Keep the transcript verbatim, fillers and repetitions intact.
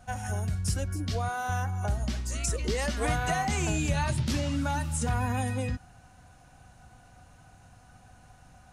slipping wild. So every day I spend my time